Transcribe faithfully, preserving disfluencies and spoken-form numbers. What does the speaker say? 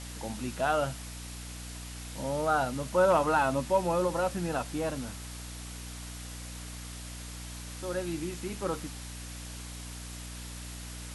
complicada. No, va, no puedo hablar, no puedo mover los brazos ni las piernas. Sobreviví, sí, pero si